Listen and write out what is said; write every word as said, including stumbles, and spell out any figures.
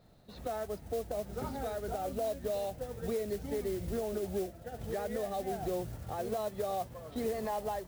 Subscribers, four thousand subscribers, I love y'all. We in the city, we on the roof. Y'all know how we do. I love y'all. Keep hitting that like.